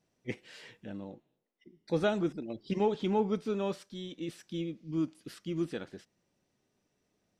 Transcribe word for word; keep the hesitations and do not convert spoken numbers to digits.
あの、登山靴の紐、紐靴のスキー、スキーブーツ、スキーブーツじゃなくて、